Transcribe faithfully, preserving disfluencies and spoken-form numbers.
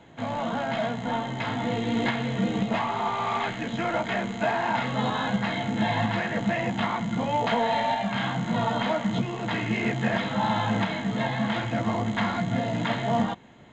You should have been there when it made my soul home. But Tuesday evening, when they wrote my name.